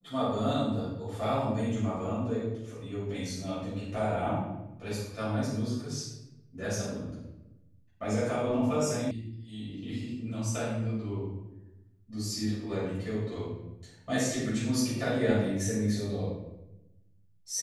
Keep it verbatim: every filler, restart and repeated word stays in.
uma banda ou falam bem de uma banda e eu f e eu penso: "Não, eu tenho que parar pra escutar mais músicas dessa banda". Mas acabo não fazendo e e não saindo do do círculo ali que eu tô. Mas tipo de música italiana aí que você mencionou.